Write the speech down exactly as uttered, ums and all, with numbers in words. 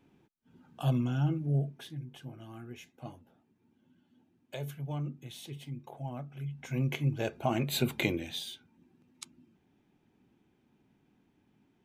A man walks into an Irish pub. Everyone is sitting quietly drinking their pints of Guinness.